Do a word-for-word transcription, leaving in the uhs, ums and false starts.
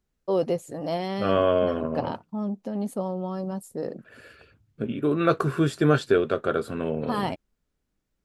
そうですあね。なんか、あ、本当にそう思います。いろんな工夫してましたよ。だから、その、はい。